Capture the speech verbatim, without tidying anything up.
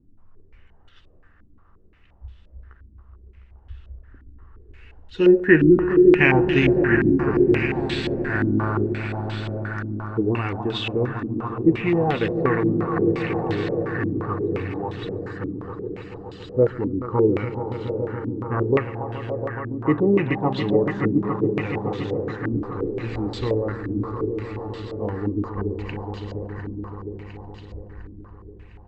So if you're looking at these systems, and uh, the one I've just shown, if you have a certain that's what we call it. Uh, but it only becomes worse and so like uh, what is called